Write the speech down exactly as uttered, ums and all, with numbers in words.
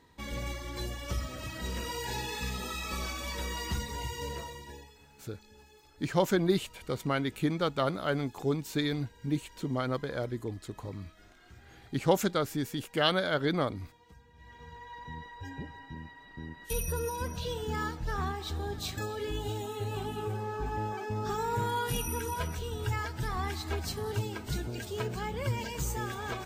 Ich hoffe nicht, dass meine Kinder dann einen Grund sehen, nicht zu meiner Beerdigung zu kommen. Ich hoffe, dass sie sich gerne erinnern.